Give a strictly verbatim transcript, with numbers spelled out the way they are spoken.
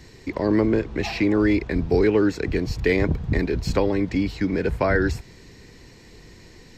The armament, machinery, and boilers against damp and installing dehumidifiers.